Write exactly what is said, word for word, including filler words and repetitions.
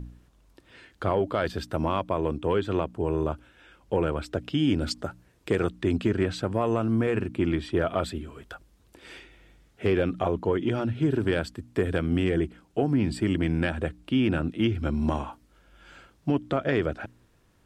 Kaukaisesta maapallon toisella puolella olevasta Kiinasta kerrottiin kirjassa vallan merkillisiä asioita. Heidän alkoi ihan hirveästi tehdä mieli omin silmin nähdä Kiinan ihmemaa, mutta eivät